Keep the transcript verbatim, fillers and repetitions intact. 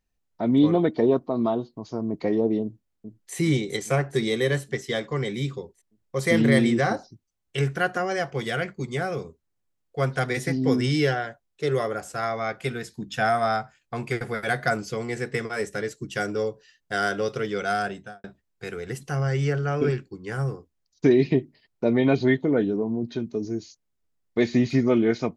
A mí no me caía tan mal, o sea, me caía bien. Sí, exacto, y él era especial con el hijo. O sea, en Sí, sí, realidad, sí. él trataba de apoyar al cuñado cuantas veces Sí, podía, que lo abrazaba, que lo escuchaba, aunque fuera cansón ese tema de estar escuchando al otro llorar y tal. Pero él estaba ahí al lado del cuñado. sí. También a su hijo lo ayudó mucho, entonces, pues sí, sí dolió esa